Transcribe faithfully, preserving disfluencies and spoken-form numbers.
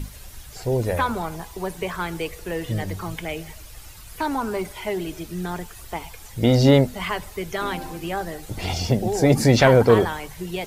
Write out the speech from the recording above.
Someone was behind the explosion at the conclave. Someone most holy did not expect. 美人 Perhaps they died with the others. 美人ついつい喋るとる。Allies who yet